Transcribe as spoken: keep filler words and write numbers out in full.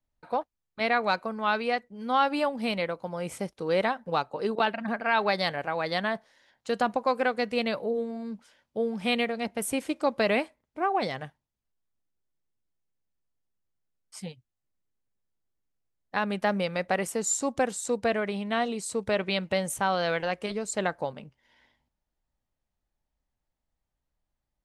Guaco, era guaco, no había, no había un género, como dices tú, era guaco. Igual ra- raguayana, raguayana, yo tampoco creo que tiene un, un género en específico, pero es raguayana. Sí. A mí también me parece súper, súper original y súper bien pensado, de verdad que ellos se la comen.